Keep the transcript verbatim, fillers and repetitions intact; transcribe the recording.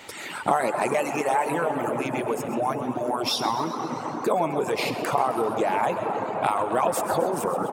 All right, I got to get out of here. I'm going to leave you with one more song, going with a Chicago guy, uh, Ralph Culver.